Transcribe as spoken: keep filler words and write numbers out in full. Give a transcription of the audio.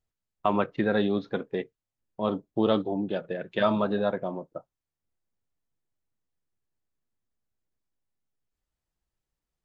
हम अच्छी तरह यूज करते और पूरा घूम के आते यार, क्या मजेदार काम होता।